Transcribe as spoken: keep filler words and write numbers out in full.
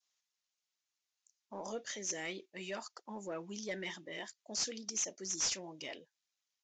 En représailles, York envoie William Herbert consolider sa position en Galles.